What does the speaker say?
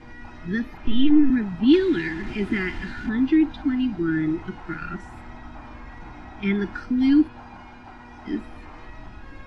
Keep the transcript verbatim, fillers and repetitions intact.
The theme revealer is at one hundred twenty-one across, and the clue is